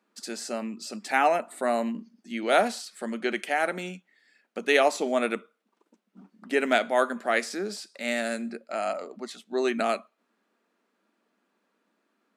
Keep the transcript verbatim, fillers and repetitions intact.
to some some talent from the U S, from a good academy, but they also wanted to get them at bargain prices, and uh, which is really not